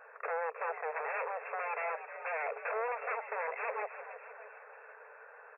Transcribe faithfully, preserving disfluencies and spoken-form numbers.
Communications and outreach meeting. Uh, communication and outreach.